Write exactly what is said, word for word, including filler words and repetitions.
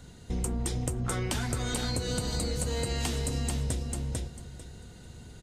I'm not gonna lose it.